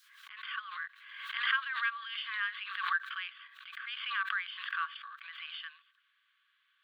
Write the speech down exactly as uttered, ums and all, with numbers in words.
and telework, and how they're revolutionizing the workplace, decreasing operations costs for organizations.